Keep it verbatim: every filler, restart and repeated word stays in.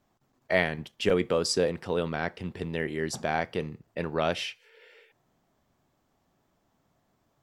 and Joey Bosa and Khalil Mack can pin their ears back and, and rush.